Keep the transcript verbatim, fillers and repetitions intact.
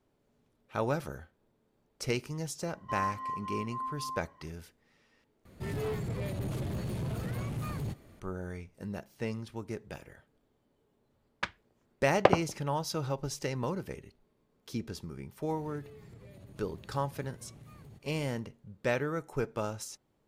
However, taking a step back and gaining perspective, temporary, and that things will get better. Bad days can also help us stay motivated, keep us moving forward, build confidence, and better equip us